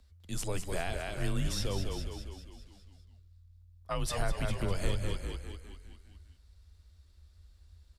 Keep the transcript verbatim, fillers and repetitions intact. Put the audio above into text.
is like that, that really. really. So, so I was happy to go ahead